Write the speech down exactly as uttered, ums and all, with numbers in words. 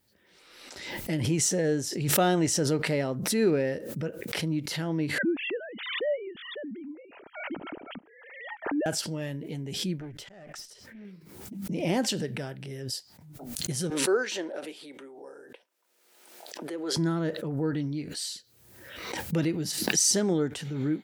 And he says, he finally says, okay, I'll do it, but can you tell me who should I say is sending me? That's when in the Hebrew text, the answer that God gives is a version of a Hebrew word that was not a, a word in use, but it was similar to the root